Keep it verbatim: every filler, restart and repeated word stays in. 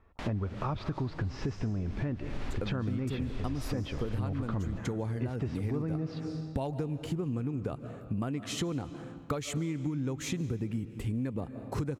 And with obstacles consistently impending, determination is essential in overcoming them. It's this willingness. Paudam kiba manungda Manik Shona Kashmir bu Lokshin badagi thingnaba khudak